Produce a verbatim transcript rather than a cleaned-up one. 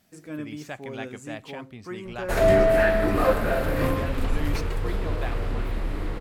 is going to be the second leg of their Champions League last. Lose three nil down.